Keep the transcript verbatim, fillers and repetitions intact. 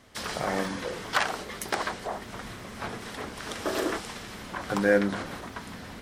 Um, and then